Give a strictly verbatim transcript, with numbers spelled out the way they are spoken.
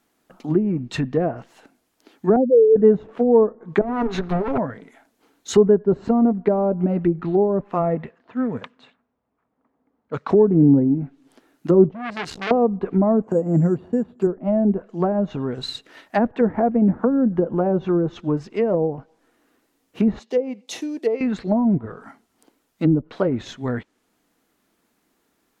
lead to death. Rather, it is for God's glory, so that the Son of God may be glorified through it. Accordingly, though Jesus loved Martha and her sister and Lazarus, after having heard that Lazarus was ill, he stayed two days longer in the place where